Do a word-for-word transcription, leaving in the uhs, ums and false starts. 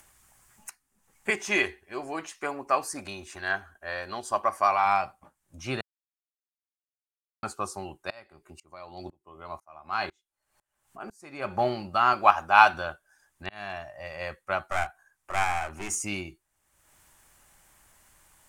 Peti, eu vou te perguntar o seguinte, né? É, não só para falar direto da situação do técnico, que a gente vai ao longo do programa falar mais, mas não seria bom dar uma guardada, né? É, para ver se